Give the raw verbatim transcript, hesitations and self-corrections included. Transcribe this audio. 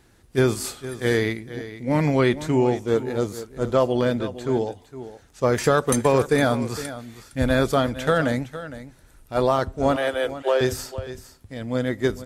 is a one-way tool that is a double-ended tool. So I sharpen both ends, and as I'm turning, I lock one end in place, and when it gets